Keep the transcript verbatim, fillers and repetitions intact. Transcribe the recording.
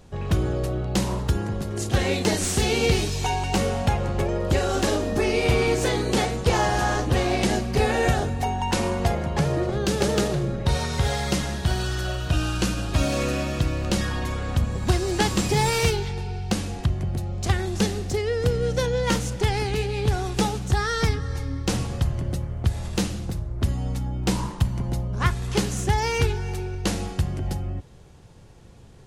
It's plain to see.